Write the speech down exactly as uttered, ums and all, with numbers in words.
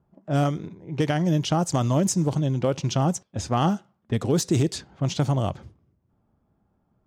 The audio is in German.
ähm, gegangen in den Charts, waren neunzehn Wochen in den deutschen Charts. Es war der größte Hit von Stefan Raab.